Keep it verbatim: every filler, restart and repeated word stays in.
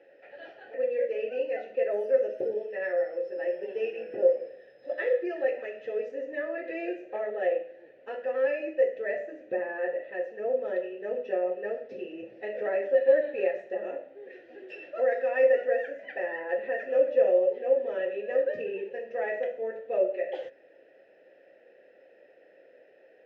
When you're dating, as you get older, the pool narrows, and like the dating pool. So I feel like my choices nowadays are like a guy that dresses bad, has no money, no job, no teeth, and drives a Ford Fiesta. Or a guy that dresses bad, has no job, no money, no teeth, and drives a Ford Focus.